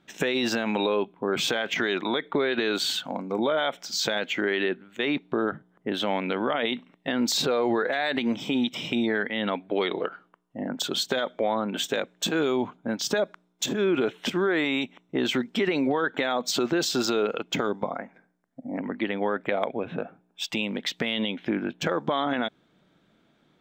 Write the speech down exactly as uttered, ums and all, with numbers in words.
phase envelope where saturated liquid is on the left, saturated vapor is on the right. And so we're adding heat here in a boiler. And so step one to step two, and step two to three is we're getting work out. So this is a, a turbine, and we're getting work out with a steam expanding through the turbine.